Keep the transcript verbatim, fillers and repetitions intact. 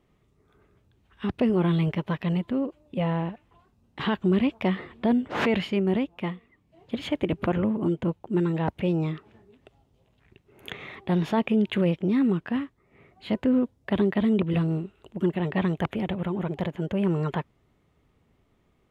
apa yang orang lain katakan itu ya hak mereka dan versi mereka. Jadi saya tidak perlu untuk menanggapinya. Dan saking cueknya maka saya tuh kadang-kadang dibilang, bukan kadang-kadang, tapi ada orang-orang tertentu yang mengatakan